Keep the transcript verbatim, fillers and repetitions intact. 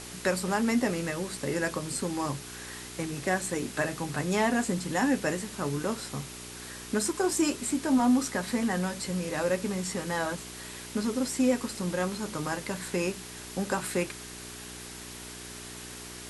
personalmente a mí me gusta, yo la consumo en mi casa y para acompañar las enchiladas me parece fabuloso. Nosotros sí, sí tomamos café en la noche, mira, ahora que mencionabas, nosotros sí acostumbramos a tomar café, un café